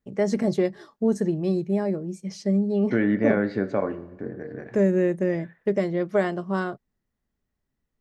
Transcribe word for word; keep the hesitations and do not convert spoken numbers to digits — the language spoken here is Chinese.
但是感觉屋子里面一定要有一些声音。对，一定要有一些噪音，对对对。对对对，就感觉不然的话